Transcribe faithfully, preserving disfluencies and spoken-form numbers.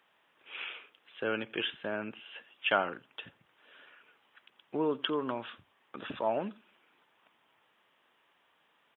seventy percent charged. We'll turn off the phone.